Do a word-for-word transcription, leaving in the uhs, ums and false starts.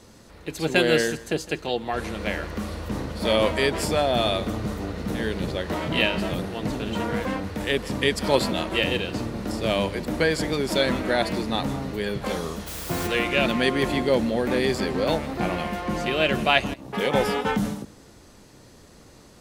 It's within where, the statistical margin of error. So it's uh, here in a second. Yeah, so one's finishing right. It's it's close enough. Yeah, it is. So it's basically the same. Grass does not wither. So there you go. And maybe if you go more days, it will. I don't know. See you later. Bye. Toodles.